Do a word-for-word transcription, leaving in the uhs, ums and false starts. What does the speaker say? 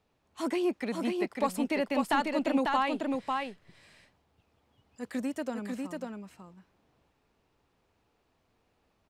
Alguém acredita, Alguém que possam ter atentado, possam ter contra, atentado meu pai? contra meu pai? Acredita, Dona Acredita, Mafalda? Dona Mafalda?